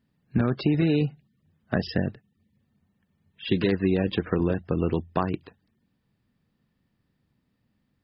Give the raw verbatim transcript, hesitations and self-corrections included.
"No T V," I said. She gave the edge of her lip a little bite.